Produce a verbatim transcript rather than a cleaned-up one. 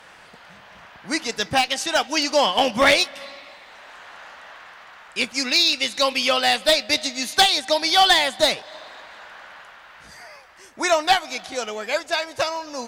We get to packing shit up. Where you going? On break? If you leave, it's gonna be your last day. Bitch, if you stay, it's gonna be your last day. We don't never get killed at work. Every time you turn on the news,